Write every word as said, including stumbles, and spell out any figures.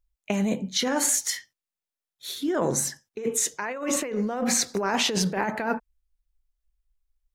and it just heals. It's, I always say love splashes back up